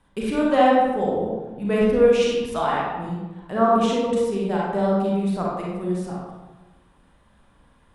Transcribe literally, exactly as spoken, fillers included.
If you're there before, you may throw a sheep's eye at me, and I'll be sure to see that they'll give you something for yourself.